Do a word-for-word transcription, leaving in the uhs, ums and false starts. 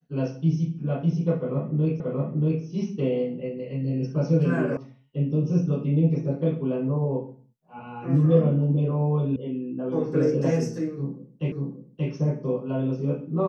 las físic- la física, perdón, no, ex- perdón, no existe en, en- en el espacio del libro. Claro. Entonces lo tienen que estar calculando a número a Ujú. número, el- el- la Con velocidad de la textura. playtesting. Exacto, la velocidad. No,